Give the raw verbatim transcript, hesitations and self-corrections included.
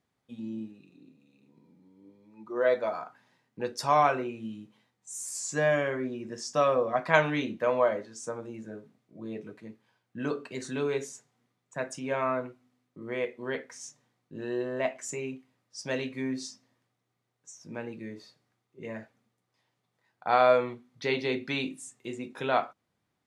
Gregor, Natali, Suri, the Stowe. I can read, don't worry, just some of these are weird looking. Look, it's Lewis, Tatiana, Rick, Rix, Lexi, Smelly Goose, Smelly Goose, yeah. Um, J J Beats, Izzy Cluck,